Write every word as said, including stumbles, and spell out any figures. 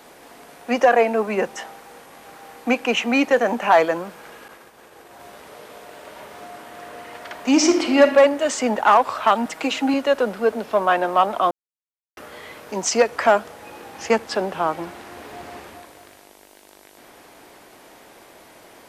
wieder renoviert, mit geschmiedeten Teilen. Diese Türbänder sind auch handgeschmiedet und wurden von meinem Mann an in circa vierzehn Tagen.